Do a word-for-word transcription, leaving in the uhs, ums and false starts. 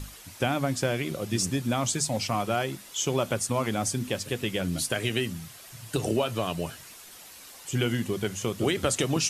temps avant que ça arrive, a décidé mmh. de lancer son chandail sur la patinoire et lancer une casquette également. C'est arrivé droit devant moi. Tu l'as vu, toi? T'as vu ça? Toi? Oui, parce que moi, je